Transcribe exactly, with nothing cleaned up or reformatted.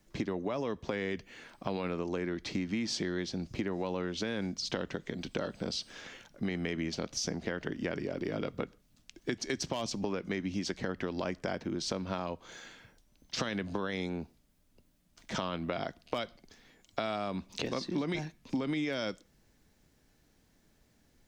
Peter Weller played on one of the later T V series, and Peter Weller's in Star Trek Into Darkness. I mean, maybe he's not the same character, yada, yada, yada, but it's it's possible that maybe he's a character like that who is somehow trying to bring Khan back. But um, let, let me back? let me uh,